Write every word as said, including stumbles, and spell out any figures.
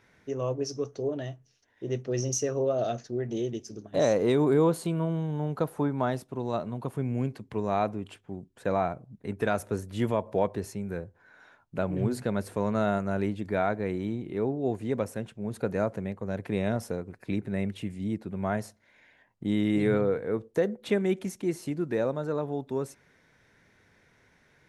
e logo esgotou, né? E depois encerrou a, a tour dele e tudo mais. É, eu, eu assim, não, nunca fui mais pro lado, nunca fui muito pro lado, tipo, sei lá, entre aspas, diva pop, assim, da, da Uhum. música, mas falando na, na Lady Gaga aí, eu ouvia bastante música dela também quando era criança, clipe na M T V e tudo mais. E eu, Uhum. eu até tinha meio que esquecido dela, mas ela voltou assim